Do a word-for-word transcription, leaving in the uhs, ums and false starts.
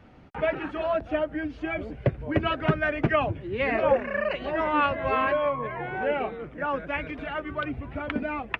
Make it to all championships. We're not going to let it go. Yeah. You know, you know how, God. Yeah. Yo, thank you to everybody for coming out.